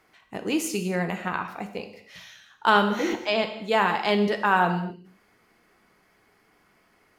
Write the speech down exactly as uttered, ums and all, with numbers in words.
at least a year and a half, I think. Um, and yeah, and um,